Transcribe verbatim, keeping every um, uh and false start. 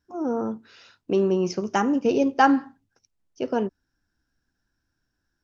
Ờ, mình mình xuống tắm mình thấy yên tâm, chứ còn